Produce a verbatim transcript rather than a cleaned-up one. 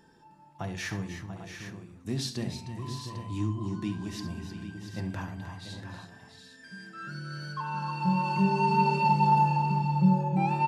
I assure you, this day you will be with me in paradise.